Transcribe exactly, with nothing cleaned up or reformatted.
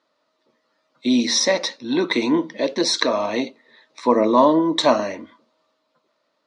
He sat looking at the sky for a long time.